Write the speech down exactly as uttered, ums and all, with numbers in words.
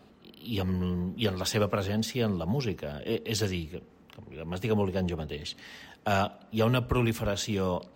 i en, i en la seva presència en la música. És a dir, m'estic embolicat jo mateix, uh, hi ha una proliferació